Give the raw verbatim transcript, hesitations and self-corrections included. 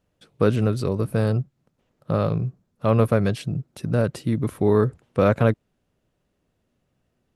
Legend of Zelda fan. Um, I don't know if I mentioned to that to you before, but I kind of